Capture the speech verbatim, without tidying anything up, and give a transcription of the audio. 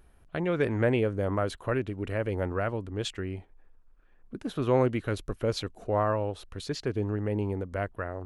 I know that in many of them I was credited with having unraveled the mystery, but this was only because Professor Quarles persisted in remaining in the background.